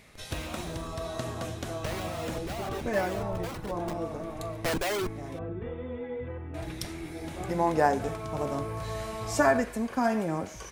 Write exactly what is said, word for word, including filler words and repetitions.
Limon geldi havadan. Şerbetim kaynıyor.